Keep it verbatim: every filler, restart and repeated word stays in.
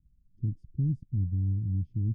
takes place by viral initiation